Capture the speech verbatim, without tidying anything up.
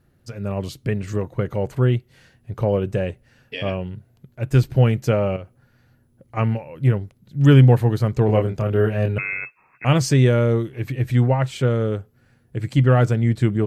and then I'll just binge real quick all three and call it a day. Yeah. Um, at this point, uh, I'm you know really more focused on Thor: Love and Thunder, and honestly, uh, if if you watch, uh, if you keep your eyes on YouTube, you'll